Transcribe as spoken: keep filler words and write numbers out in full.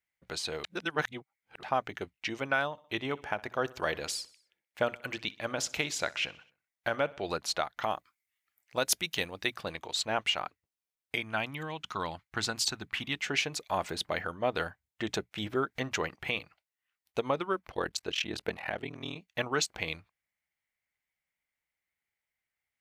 episode, the topic of juvenile idiopathic arthritis, found under the M S K section, m ed bullets dot com. Let's begin with a clinical snapshot. A nine-year-old girl presents to the pediatrician's office by her mother due to fever and joint pain. The mother reports that she has been having knee and wrist pain